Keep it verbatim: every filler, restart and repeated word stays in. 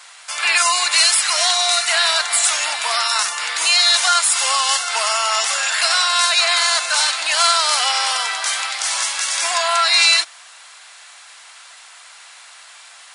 Люди сходят с ума, небосвод полыхает огнем. Воин